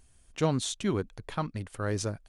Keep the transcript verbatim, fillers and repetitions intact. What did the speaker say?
John Stewart accompanied Fraser